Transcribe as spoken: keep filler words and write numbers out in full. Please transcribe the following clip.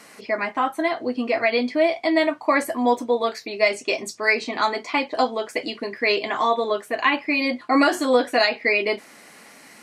hear my thoughts on it, we can get right into it. And then of course multiple looks for you guys to get inspiration on the types of looks that you can create and all the looks that I created, or most of the looks that I created.